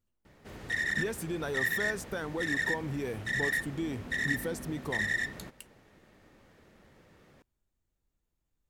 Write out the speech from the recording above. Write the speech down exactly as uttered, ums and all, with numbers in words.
Yesterday na your first time where you come here, but today you first me come.